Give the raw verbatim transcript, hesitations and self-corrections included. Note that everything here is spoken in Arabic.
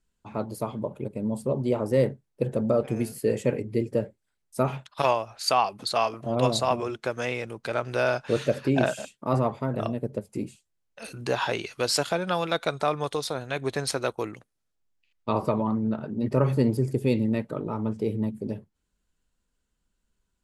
حد صاحبك، لكن المواصلات دي عذاب، تركب بقى مم. اتوبيس شرق الدلتا. صح. اه، صعب صعب اه الموضوع صعب، اه. والكمين والكلام ده. آه والتفتيش اصعب حاجه آه، هناك التفتيش. ده حقيقة، بس خليني اقول لك، انت اول ما توصل هناك بتنسى ده كله. اه طبعا. انت رحت نزلت فين هناك، ولا عملت ايه هناك في ده؟